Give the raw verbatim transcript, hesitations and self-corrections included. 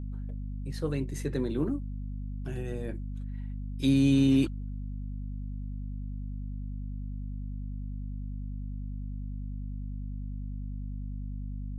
I S O veintisiete mil uno. Eh, y